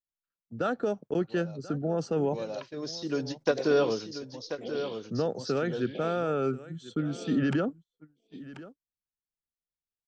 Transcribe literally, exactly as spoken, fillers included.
D'accord, ok, Voilà. c'est bon à savoir. Voilà. Il a fait aussi le dictateur. Je ne sais pas si tu l'as- je ne sais Non, pas c'est si tu vrai que l'as j'ai vu. pas euh, vu celui-ci. Il est bien?